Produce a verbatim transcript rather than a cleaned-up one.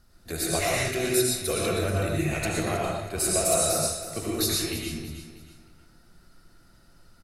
des Waschmittels sollte man den Härtegrad des Wassers berücksichtigen.